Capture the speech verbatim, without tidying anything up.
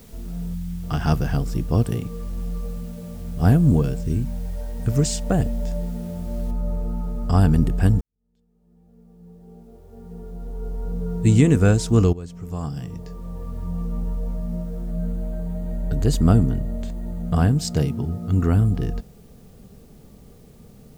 I have a healthy body. I am worthy of respect. I am independent. The universe will always provide. At this moment, I am stable and grounded.